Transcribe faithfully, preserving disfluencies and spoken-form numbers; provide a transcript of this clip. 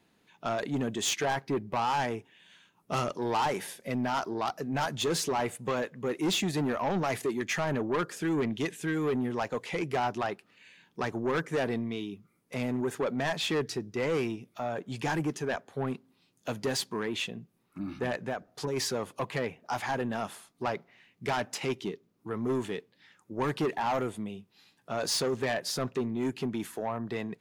uh, you know, distracted by uh, life, and not li- not just life, but but issues in your own life that you're trying to work through and get through, and you're like, okay, God, like like work that in me. And with what Matt shared today, uh, you got to get to that point of desperation, mm. that that place of, okay, I've had enough. Like, God, take it, remove it, work it out of me, uh, so that something new can be formed. And